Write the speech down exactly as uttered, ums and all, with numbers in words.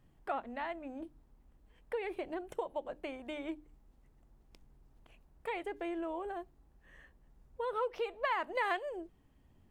ก่อนหน้านี้ก็ยังเห็นน้ำท่วมปกติดีใครจะไปรู้ล่ะว่าเขาคิดแบบนั้น